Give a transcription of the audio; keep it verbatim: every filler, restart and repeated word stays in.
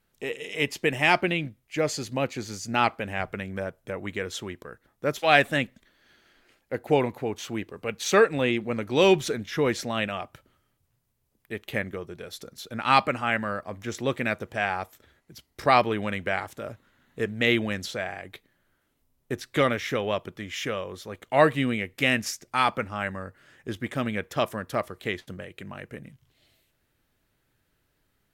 it's been happening just as much as it's not been happening that, that we get a sweeper. That's why I think a quote-unquote sweeper. But certainly when the Globes and Choice line up, it can go the distance. And Oppenheimer, I'm just looking at the path, it's probably winning BAFTA. It may win SAG. It's going to show up at these shows. Like, arguing against Oppenheimer is becoming a tougher and tougher case to make, in my opinion.